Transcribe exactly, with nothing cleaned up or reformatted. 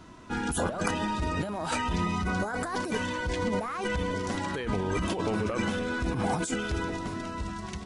そりゃでも分かってる。ないでもこの村マジ